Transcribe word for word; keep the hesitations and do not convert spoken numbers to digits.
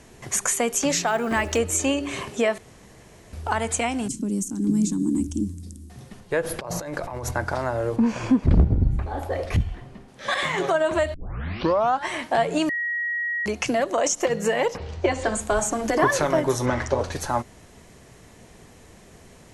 Սկսեցի, շարունակեցի եւ արեցի այն ինչ որ ես անում էի ժամանակին։ Երբ սպասենք ամուսնական արարողություն։ Սպասենք։ Որովհետեւ իմ լիքն է, ոչ թե ձեր։ Ես եմ սպասում դրան։ Ուսեմ եք ուզում ենք տորտից համ